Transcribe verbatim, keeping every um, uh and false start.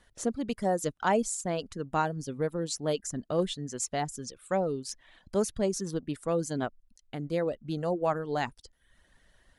simply because if ice sank to the bottoms of rivers, lakes, and oceans as fast as it froze, those places would be frozen up, and there would be no water left.